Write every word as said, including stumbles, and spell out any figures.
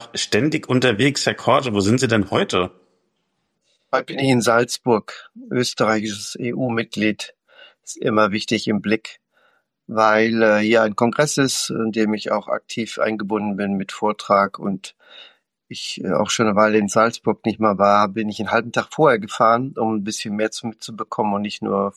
ständig unterwegs, Herr Korte. Wo sind Sie denn heute? Ich bin in Salzburg, österreichisches E U-Mitglied. Ist immer wichtig im Blick, weil äh, hier ein Kongress ist, in dem ich auch aktiv eingebunden bin mit Vortrag und ich äh, auch schon eine Weile in Salzburg nicht mal war, bin ich einen halben Tag vorher gefahren, um ein bisschen mehr zu, mitzubekommen und nicht nur